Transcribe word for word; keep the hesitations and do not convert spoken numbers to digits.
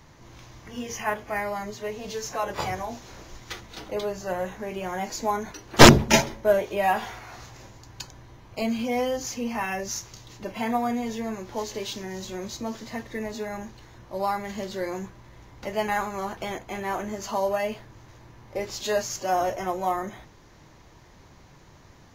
he's had fire alarms, but he just got a panel. It was a Radionics one. But yeah, in his, he has the panel in his room, a pull station in his room, smoke detector in his room, alarm in his room, and then out in the, and, and out in his hallway, it's just uh, an alarm.